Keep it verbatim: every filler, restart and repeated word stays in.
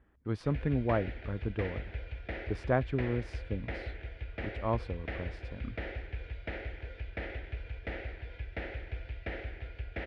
It was something white by the door, the statue of a sphinx, which also oppressed him.